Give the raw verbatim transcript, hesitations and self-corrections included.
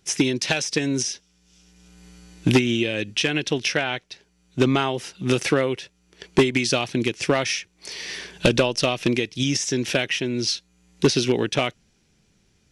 It's the intestines, the uh, genital tract, the mouth, the throat. Babies often get thrush. Adults often get yeast infections. This is what we're talking